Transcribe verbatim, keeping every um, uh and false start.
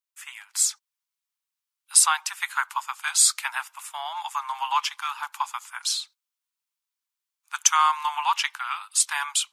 fields. A scientific hypothesis can have the form of a nomological hypothesis. The term nomological stems